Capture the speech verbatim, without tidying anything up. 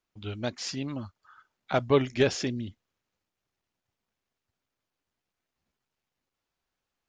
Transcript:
de Maxime Abolgassemi.